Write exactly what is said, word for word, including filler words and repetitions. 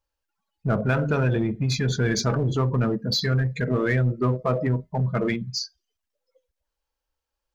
La planta del edificio se desarrolló con habitaciones que rodean dos patios con jardines.